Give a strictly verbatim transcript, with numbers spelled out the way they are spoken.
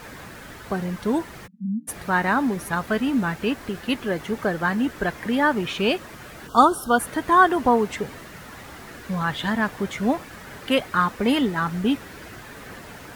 પરંતુ દ્વારા મુસાફરી માટે ટિકિટ રજૂ કરવાની પ્રક્રિયા વિશે અસ્વસ્થતા અનુભવું છું. હું આશા રાખું છું કે આપણે લાંબી